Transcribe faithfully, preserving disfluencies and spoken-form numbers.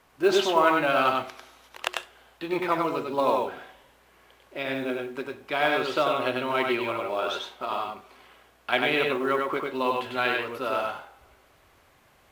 This one uh, didn't come with a globe, and the, the guy that was selling had no idea what it was. Um, I made up a real quick globe tonight with uh,